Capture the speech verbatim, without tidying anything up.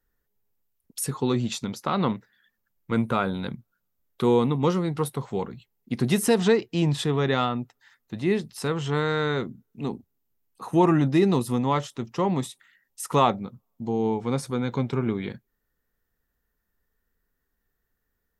психологічним станом, ментальним, то, ну, може він просто хворий. І тоді це вже інший варіант. Тоді це вже, ну, хвору людину звинувачити в чомусь складно, бо вона себе не контролює.